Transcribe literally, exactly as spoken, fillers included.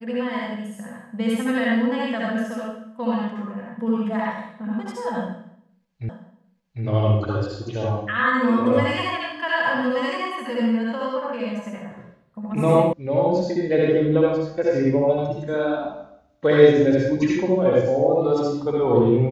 lágrima de risa, bésame la luna y tapa el sol con el pulgar. Pulgar. ¿No lo has escuchado? No, nunca lo he escuchado. Ah, no, no me digas que nunca, no me digas que se terminó todo porque no sé. ¿Cómo así? No, no, es que ya que la música así romántica, pues la escucho como de fondo, así cuando voy